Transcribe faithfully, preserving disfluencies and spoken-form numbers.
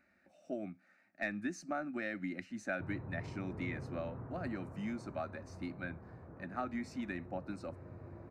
home. And this month where we actually celebrate National Day as well, what are your views about that statement? And how do you see the importance of